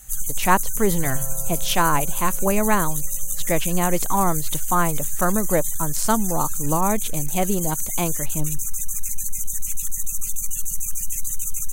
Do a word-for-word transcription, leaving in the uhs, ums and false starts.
The trapped prisoner had shied halfway around, stretching out its arms to find a firmer grip on some rock large and heavy enough to anchor him.